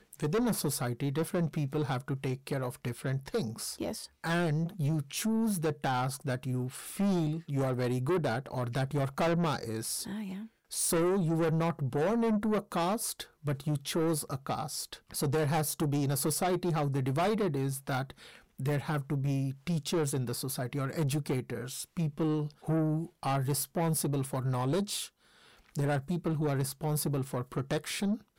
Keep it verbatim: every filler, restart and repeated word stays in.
Within a society, different people have to take care of different things. Yes. And you choose the task that you feel you are very good at or that your karma is. Ah, yeah. So you were not born into a caste, but you chose a caste. So there has to be, in a society, how they divided is that there have to be teachers in the society or educators, people who are responsible for knowledge. There are people who are responsible for protection.